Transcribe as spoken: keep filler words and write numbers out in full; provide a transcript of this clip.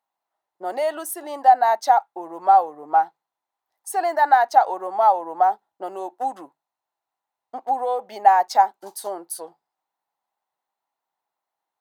nọ n'elu silinda na-acha oroma oroma. Silinda na-acha oroma oroma nọ n'okpuru mkpụrụ obi na-acha ntụ ntụ.